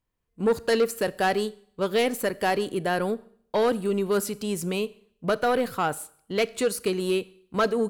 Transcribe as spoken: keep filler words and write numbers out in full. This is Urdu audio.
مختلف سرکاری و غیر سرکاری اداروں اور یونیورسٹیز میں بطور خاص لیکچرز کے لیے مدعو